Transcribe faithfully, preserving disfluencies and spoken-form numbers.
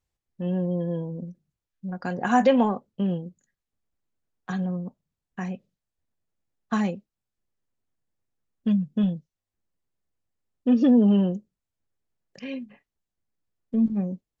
うーん。そんな感じ。あ、でも、うん。あの、はい。はい。うん、うん。うん、うん。うん。